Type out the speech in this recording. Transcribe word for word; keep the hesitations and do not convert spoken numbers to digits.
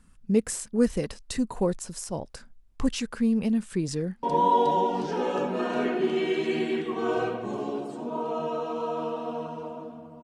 Mix with it two quarts of salt. Put your cream in a freezer.